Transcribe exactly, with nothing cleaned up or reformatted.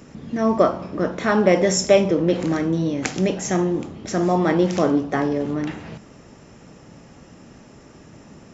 now got got time better spend to make money ah make some some more money for retirement